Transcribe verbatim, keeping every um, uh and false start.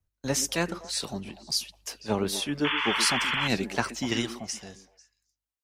L'escadre se rendit ensuite vers le sud pour s'entraîner avec l'artillerie française.